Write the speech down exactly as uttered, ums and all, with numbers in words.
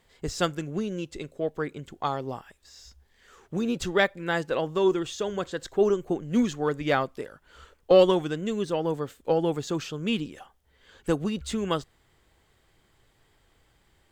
is something we need to incorporate into our lives. We need to recognize that although there's so much that's quote-unquote newsworthy out there, all over the news, all over all over social media, that we too must